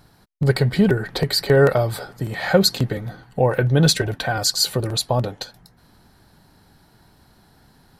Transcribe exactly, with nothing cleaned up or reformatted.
The computer takes care of the "housekeeping" or administrative tasks for the respondent.